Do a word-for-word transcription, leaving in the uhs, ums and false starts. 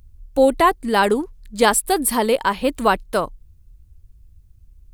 पोटात लाडू जास्तच झाले आहेत वाटतं.